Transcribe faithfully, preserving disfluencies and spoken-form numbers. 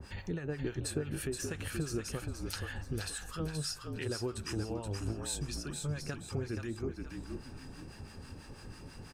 Et la dague de rituel fait sacrifice de sang. La souffrance et la voix du pouvoir vous subissez un à quatre points de dégâts.